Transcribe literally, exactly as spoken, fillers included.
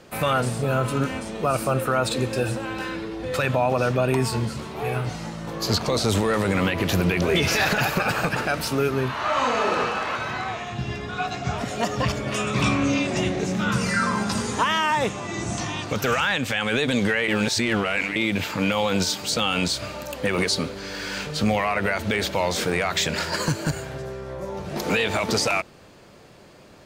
Fun, you know, it's a lot of fun for us to get to play ball with our buddies, and you know. It's as close as we're ever going to make it to the big leagues. Yeah, absolutely. Hi! But the Ryan family, they've been great. You're going to see Ryan Reed from Nolan's sons. Maybe we'll get some, some more autographed baseballs for the auction. They've helped us out.